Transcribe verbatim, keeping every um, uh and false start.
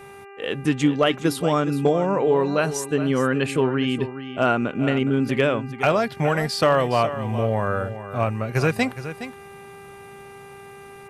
Did you like Did this you like one this more or less or than less your than initial your read, read um, many, um, many moons ago? ago? I liked Morningstar, I liked Morningstar a lot, a lot more, more on my because I think because I think